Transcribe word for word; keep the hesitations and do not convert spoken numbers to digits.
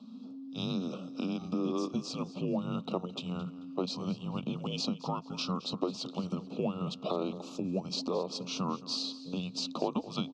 Yeah, and uh, it's an employer coming to you. Basically, that you would, and when you say group insurance, so basically the employer is paying for the staff's insurance needs. Condoms,